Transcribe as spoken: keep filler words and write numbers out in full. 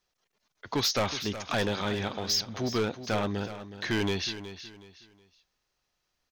Gustav legt eine Reihe aus Bube, Dame, König.